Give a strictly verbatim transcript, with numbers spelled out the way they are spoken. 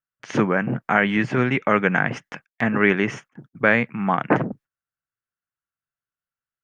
Suban are usually organized and released by month.